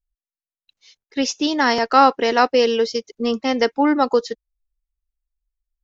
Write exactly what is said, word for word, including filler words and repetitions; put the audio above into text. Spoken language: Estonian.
Kristina ja Gabriel abiellusid ning nende pulma kutsuti